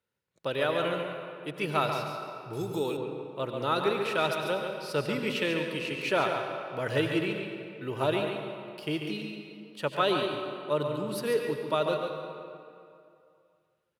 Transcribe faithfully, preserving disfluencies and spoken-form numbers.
पर्यावरण, इतिहास, भूगोल और नागरिक शास्त्र सभी विषयों की शिक्षा बढ़ईगिरी, लुहारी, खेती, छपाई और दूसरे उत्पादक